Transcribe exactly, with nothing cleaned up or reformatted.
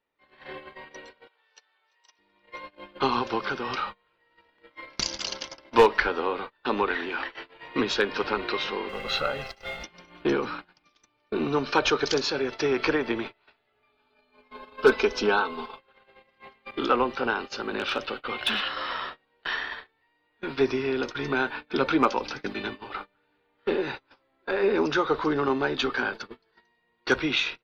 Oh, bocca d'oro. Bocca d'oro, amore mio. Mi sento tanto solo, lo sai. Io non faccio che pensare a te, credimi. Perché ti amo. La lontananza me ne ha fatto accorgere. Vedi, è la prima, la prima volta che mi innamoro. È, è un gioco a cui non ho mai giocato. Capisci?